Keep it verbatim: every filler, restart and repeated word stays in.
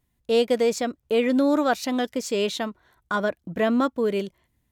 ഏകദേശം എഴുന്നൂറ് വർഷങ്ങൾക്ക് ശേഷം അവർ ബ്രഹ്മപുരിൽ